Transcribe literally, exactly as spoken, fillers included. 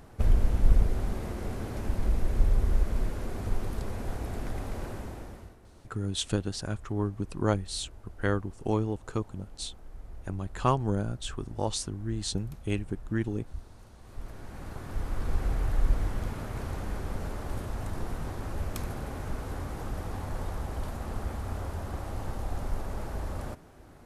Negroes fed us afterward with rice, prepared with oil of coconuts, and my comrades, who had lost their reason, ate of it greedily.